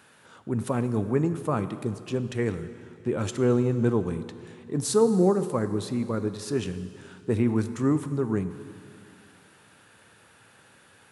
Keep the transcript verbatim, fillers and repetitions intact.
When fighting a winning fight against Jim Taylor, the Australian middleweight, and so mortified was he by the decision that he withdrew from the ring.